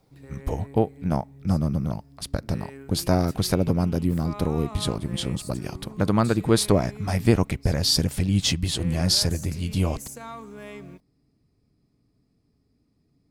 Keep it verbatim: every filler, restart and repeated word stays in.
Boh, oh no, no, no, no, no, aspetta no, questa, questa è la domanda di un altro episodio, mi sono sbagliato. La domanda di questo è: ma è vero che per essere felici bisogna essere degli idioti?